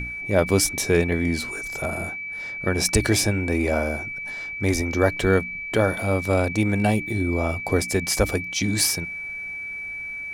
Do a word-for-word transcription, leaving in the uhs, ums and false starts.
Yeah, I've listened to interviews with uh, Ernest Dickerson, the uh, amazing director of of uh, Demon Knight, who uh, of course did stuff like Juice and